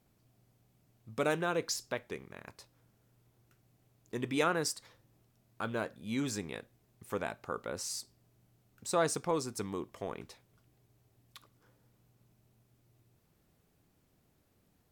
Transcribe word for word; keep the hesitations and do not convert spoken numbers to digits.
But I'm not expecting that. And to be honest, I'm not using it for that purpose, so I suppose it's a moot point.